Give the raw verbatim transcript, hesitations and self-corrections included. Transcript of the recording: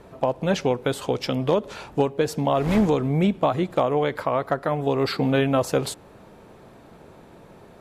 պատնեշ, որպես խոչընդոտ, որպես մարմին, որ մի պահի կարող է քաղաքական որոշումներին ասել